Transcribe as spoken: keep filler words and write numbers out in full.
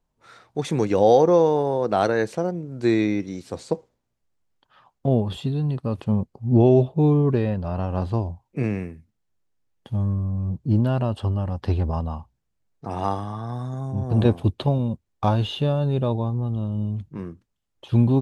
혹시 뭐 여러 나라의 사람들이 있었어? 어, 시드니가 좀 워홀의 나라라서 음. 좀 이 나라 저 나라 되게 많아. 음, 근데 아. 보통 아시안이라고 하면은 음.